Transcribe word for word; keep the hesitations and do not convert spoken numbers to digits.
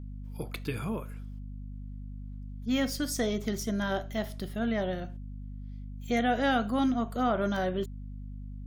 och de hör. Jesus säger till sina efterföljare: Era ögon och öron är väl